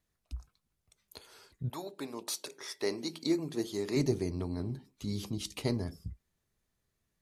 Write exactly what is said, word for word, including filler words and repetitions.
Du benutzt ständig irgendwelche Redewendungen, die ich nicht kenne.